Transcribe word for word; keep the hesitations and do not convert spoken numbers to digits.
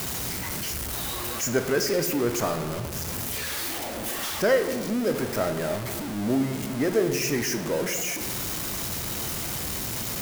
Czy depresja jest uleczalna? Te i inne pytania mój jeden dzisiejszy gość